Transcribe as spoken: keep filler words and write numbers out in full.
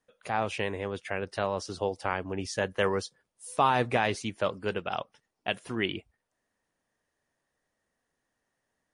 Kyle Shanahan was trying to tell us this whole time when he said there was five guys he felt good about at three.